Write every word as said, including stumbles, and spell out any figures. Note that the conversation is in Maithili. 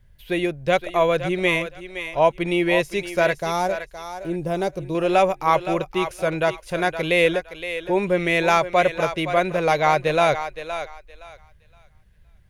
विश्वयुद्धक अवधिमे औपनिवेशिक सरकार ईंधनक दुर्लभ आपूर्तिक संरक्षणक लेल कुम्भ मेला पर प्रतिबन्ध लगा देलक।